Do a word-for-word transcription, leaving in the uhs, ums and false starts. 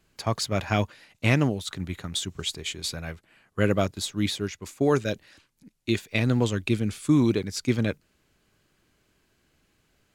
talks about how animals can become superstitious. And I've read about this research before that if animals are given food and it's given at